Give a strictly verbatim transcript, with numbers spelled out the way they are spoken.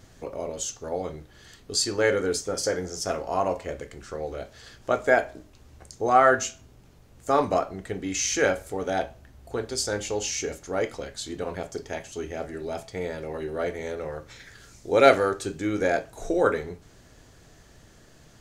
auto scroll, and you'll see later there's the settings inside of AutoCAD that control that. But that large thumb button can be shift for that quintessential shift right click, so you don't have to actually have your left hand or your right hand or whatever to do that chording.